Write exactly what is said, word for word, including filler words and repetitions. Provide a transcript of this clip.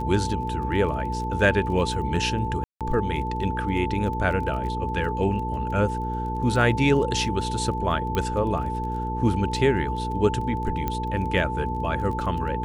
wisdom to realize that it was her mission to help her mate in creating a paradise of their own on earth, whose ideal she was to supply with her life, whose materials were to be produced and gathered by her comrade